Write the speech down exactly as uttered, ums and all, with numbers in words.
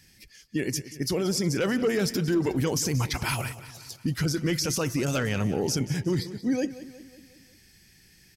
You know, it's, it's one of those things that everybody has to do, but we don't say much about it because it makes us like the other animals. And we, we like,